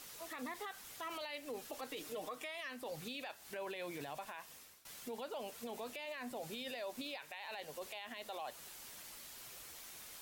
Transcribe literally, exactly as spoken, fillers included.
ถามถ้าถ้าทำอะไรหนูปกติหนูก็แก้งานส่งพี่แบบเร็วๆอยู่แล้วปะคะหนูก็ส่งหนูก็แก้งานส่งพี่เร็วพี่อยากได้อะไรหนูก็แก้ให้ตลอด